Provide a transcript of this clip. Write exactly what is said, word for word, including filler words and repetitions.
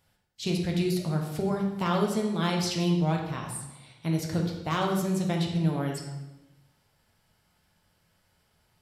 She has produced over four thousand live stream broadcasts and has coached thousands of entrepreneurs